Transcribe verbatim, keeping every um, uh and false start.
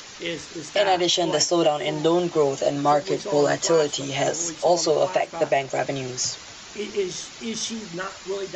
In addition, the slowdown in loan growth and market volatility has also affected the bank revenues. Is, is she not really